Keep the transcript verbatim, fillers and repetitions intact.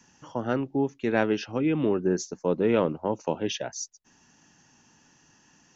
خواهند گفت که روشهای مورد استفادهی آنها فاحش است.